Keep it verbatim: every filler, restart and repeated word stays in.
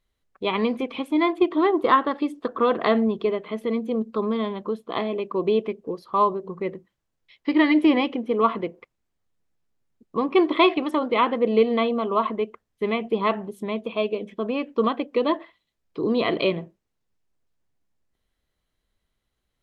يعني انت تحسي ان انت تمام، انت قاعده في استقرار امني كده، تحسي ان انت مطمنه انك وسط اهلك وبيتك واصحابك وكده. فكره ان انت هناك انت لوحدك. ممكن تخافي مثلا وانت قاعده بالليل نايمه لوحدك، سمعتي هبد، سمعتي حاجه، انت طبيعي اوتوماتيك كده تقومي قلقانه.